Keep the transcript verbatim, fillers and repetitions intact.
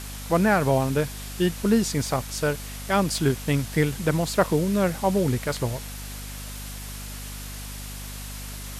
var närvarande vid polisinsatser i anslutning till demonstrationer av olika slag.